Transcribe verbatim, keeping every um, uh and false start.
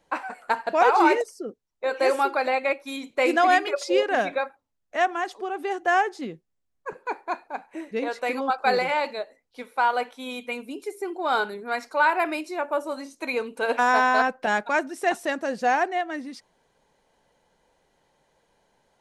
Pode tá isso. Eu tenho Esse... uma colega que tem... E não é mentira. Fica... É mais pura verdade. Gente, eu tenho uma colega que fala que tem vinte e cinco anos, mas claramente já passou dos trinta. Ah, tá. Quase dos sessenta já, né? Mas diz